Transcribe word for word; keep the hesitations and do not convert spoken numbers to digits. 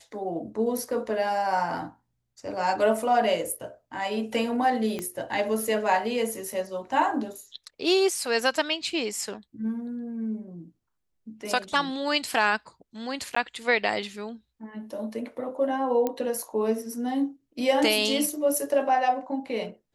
Tipo, busca para, sei lá, agrofloresta. Aí tem uma lista. Aí você avalia esses resultados? Isso, exatamente isso. Hum, Só que tá entendi. muito fraco, muito fraco de verdade, viu? Ah, então tem que procurar outras coisas, né? E antes Tem. disso, você trabalhava com o quê?